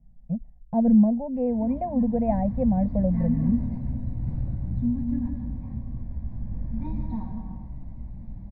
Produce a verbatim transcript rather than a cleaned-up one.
ಅವ್ರ ಮಗುಗೆ ಒಳ್ಳೆ ಉಡುಗೊರೆ ಆಯ್ಕೆ ಮಾಡ್ಕೊಳ್ಳೋದ್ರಲ್ಲಿ